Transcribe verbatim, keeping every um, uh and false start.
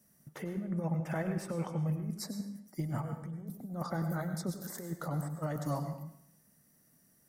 Die Themen waren Teile solcher Milizen, die innerhalb Minuten nach einem Einsatzbefehl kampfbereit waren.